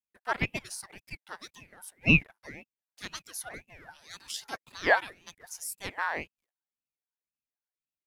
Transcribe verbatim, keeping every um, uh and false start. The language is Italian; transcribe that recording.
Parli soprattutto di musulmani, che avete solo voi riuscite a creare un ecosistema